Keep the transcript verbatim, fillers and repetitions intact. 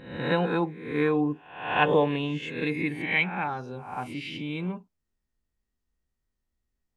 Eu, eu, eu atualmente prefiro ficar em casa assistindo